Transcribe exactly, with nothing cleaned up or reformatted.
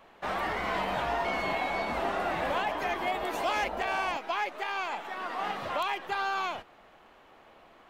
Weiter, Weiter! Weiter!